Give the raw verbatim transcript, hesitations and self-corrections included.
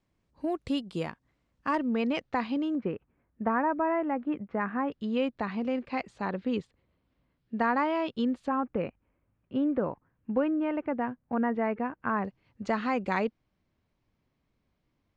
ᱦᱩᱸ ᱴᱷᱤᱠ ᱜᱮᱭᱟ᱾ ᱟᱨ ᱢᱮᱱᱮᱫ ᱛᱟᱦᱮᱱᱤᱧ ᱡᱮ ᱫᱟᱬᱟ ᱵᱟᱲᱟᱭ ᱞᱟᱹᱜᱤᱫ ᱡᱟᱦᱟᱸᱭ ᱤᱭᱟᱹᱭ ᱛᱟᱦᱮᱸᱞᱮᱱ ᱠᱷᱟᱡ ᱥᱟᱨᱵᱷᱤᱥ ᱫᱟᱬᱟᱭᱟᱭ ᱤᱧ ᱥᱟᱶᱛᱮ, ᱤᱧ ᱫᱚ ᱵᱟᱹᱧ ᱧᱮᱞ ᱟᱠᱟᱫᱟ ᱚᱱᱟ ᱡᱟᱭᱜᱟ ᱟᱨ ᱡᱟᱦᱟᱸᱭ ᱜᱟᱭᱤᱰ